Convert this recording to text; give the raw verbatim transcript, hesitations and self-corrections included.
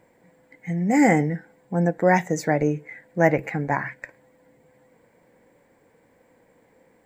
And then, when the breath is ready, let it come back.